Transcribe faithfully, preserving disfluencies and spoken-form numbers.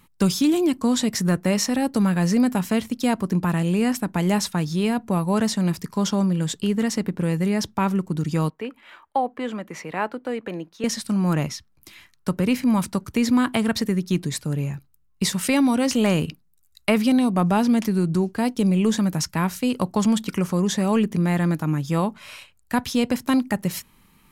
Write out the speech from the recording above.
Το χίλια εννιακόσια εξήντα τέσσερα το μαγαζί μεταφέρθηκε από την παραλία στα παλιά σφαγεία που αγόρασε ο ναυτικός όμιλος Ύδρας επί προεδρίας Παύλου Κουντουριώτη, ο οποίος με τη σειρά του το υπενοικίασε στον Μορές. Το περίφημο αυτό κτίσμα έγραψε τη δική του ιστορία. Η Σοφία Μορές λέει: «Έβγαινε ο μπαμπάς με την ντουντούκα και μιλούσε με τα σκάφη, ο κόσμος κυκλοφορούσε όλη τη μέρα με τα μαγιό, κάποιοι έπεφταν κατευθείαν